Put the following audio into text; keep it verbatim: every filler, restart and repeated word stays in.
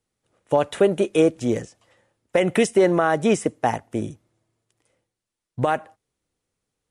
for twenty-eight years เป็นคริสเตียนมายี่สิบแปดปี but